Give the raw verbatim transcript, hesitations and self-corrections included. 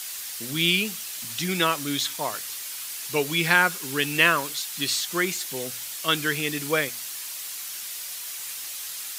We do not lose heart, but we have renounced disgraceful, underhanded way.